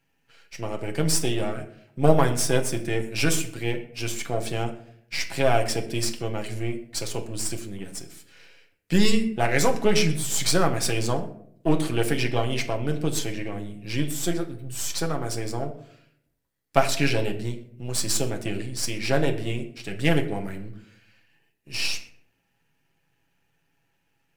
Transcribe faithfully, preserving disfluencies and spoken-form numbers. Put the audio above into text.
Je me rappelle comme si c'était hier. Mon mindset, c'était « je suis prêt, je suis confiant, je suis prêt à accepter ce qui va m'arriver, que ce soit positif ou négatif. » Puis, la raison pourquoi j'ai eu du succès dans ma saison, outre le fait que j'ai gagné, je ne parle même pas du fait que j'ai gagné. J'ai eu du succès, du succès dans ma saison parce que j'allais bien. Moi, c'est ça ma théorie. C'est j'allais bien, j'étais bien avec moi-même. Je...